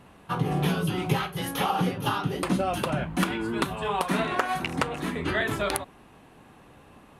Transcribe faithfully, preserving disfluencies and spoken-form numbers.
Thanks for the job, man. It's great so far.